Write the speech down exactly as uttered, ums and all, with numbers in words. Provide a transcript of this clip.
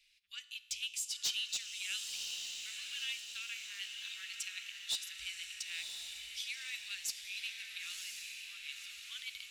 what it takes to change your reality. Remember when I thought I had a heart attack and it was just a panic attack? Here I was creating the reality that I wanted. I wanted it